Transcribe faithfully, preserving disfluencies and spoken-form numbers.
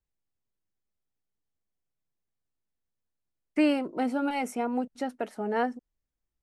Sí, eso me decían muchas personas